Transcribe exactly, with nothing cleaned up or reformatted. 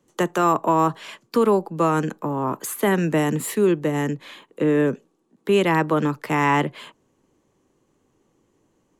Tehát a, a torokban, a szemben, fülben, ö, pérában akár,